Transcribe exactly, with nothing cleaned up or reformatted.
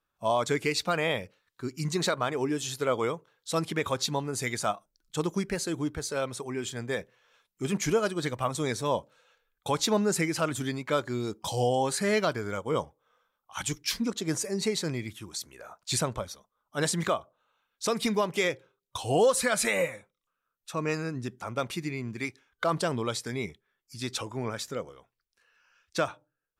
어, 저희 게시판에 그 인증샷 많이 올려주시더라고요. 썬킴의 거침없는 세계사. 저도 구입했어요, 구입했어요 하면서 올려주시는데 요즘 줄여가지고 제가 방송에서 거침없는 세계사를 줄이니까 그 거세가 되더라고요. 아주 충격적인 센세이션을 일으키고 있습니다. 지상파에서. 안녕하십니까? 썬킴과 함께 거세하세! 처음에는 이제 담당 피디님들이 깜짝 놀라시더니 이제 적응을 하시더라고요. 자,